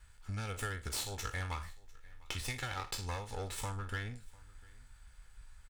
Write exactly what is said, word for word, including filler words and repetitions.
I'm not a very good soldier, am I? Do you think I ought to love old Farmer Green?